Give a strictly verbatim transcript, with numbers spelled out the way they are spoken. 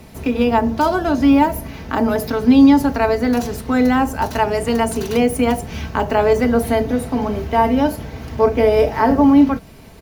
que llegan todos los días a nuestros niños a través de las escuelas, a través de las iglesias, a través de los centros comunitarios, porque algo muy importante